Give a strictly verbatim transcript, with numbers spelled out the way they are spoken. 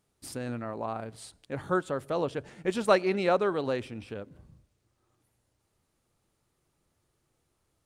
sin in our lives. It hurts our fellowship. It's just like any other relationship.